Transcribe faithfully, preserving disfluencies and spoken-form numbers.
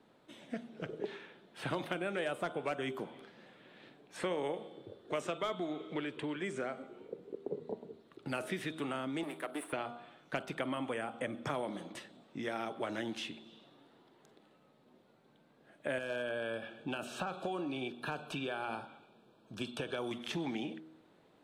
So maneno ya sako bado iko. So kwa sababu mlituuliza, na sisi tunaamini kabisa katika mambo ya empowerment ya wananchi. Eh, na sako ni kati ya vitega uchumi